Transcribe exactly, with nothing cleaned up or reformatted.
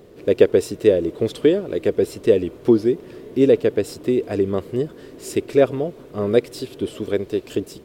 La capacité à les construire, la capacité à les poser et la capacité à les maintenir, c'est clairement un actif de souveraineté critique